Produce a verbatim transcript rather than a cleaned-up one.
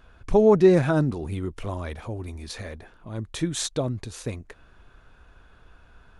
"Poor dear Handel," he replied, holding his head. "I am too stunned to think."